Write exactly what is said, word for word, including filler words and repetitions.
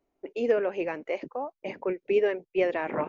ídolo gigantesco esculpido en piedra roja.